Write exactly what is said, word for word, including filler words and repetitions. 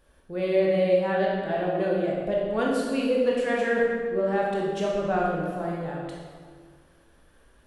Where they have it, I don't know yet, but once we hit the treasure, we'll have to jump about and find out.